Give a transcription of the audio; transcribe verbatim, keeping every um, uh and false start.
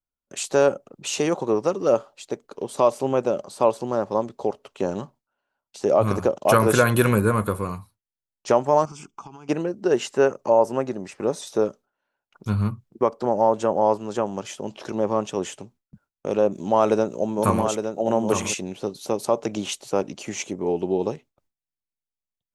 İşte bir şey yok o kadar da işte o sarsılmaya da sarsılmaya falan bir korktuk yani. İşte arkadaki Ha, cam arkadaş falan girmedi değil mi kafana? cam falan kama girmedi de işte ağzıma girmiş biraz. İşte Hı hı. bir baktım ağ- cam, ağzımda cam var işte onu tükürmeye falan çalıştım. Öyle mahalleden on on Tamam. mahalleden on on beş Tamam. kişinin saat, saat de geçti saat iki üç gibi oldu bu olay.